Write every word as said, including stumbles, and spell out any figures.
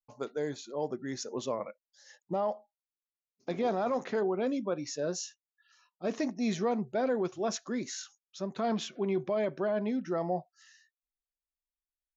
but there's all the grease that was on it. Now, again, I don't care what anybody says. I think these run better with less grease. Sometimes when you buy a brand new Dremel,